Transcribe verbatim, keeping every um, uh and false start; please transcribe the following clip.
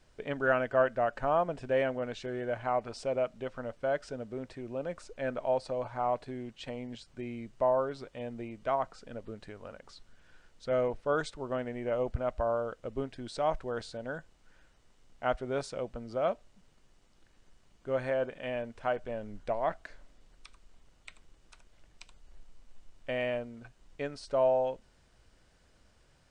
embryonic art dot com, and today I'm going to show you the, how to set up different effects in Ubuntu Linux, and also how to change the bars and the docks in Ubuntu Linux. So first we're going to need to open up our Ubuntu Software Center. After this opens up, go ahead and type in dock and install